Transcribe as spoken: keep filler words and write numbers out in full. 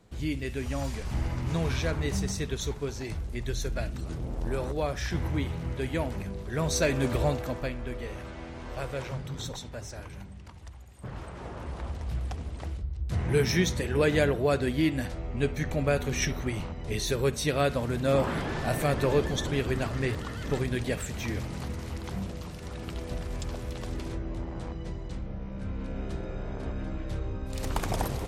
Yin et de Yang n'ont jamais cessé de s'opposer et de se battre. Le roi Shukui de Yang lança une grande campagne de guerre, ravageant tout sur son passage. Le juste et loyal roi de Yin ne put combattre Shukui et se retira dans le nord afin de reconstruire une armée pour une guerre future.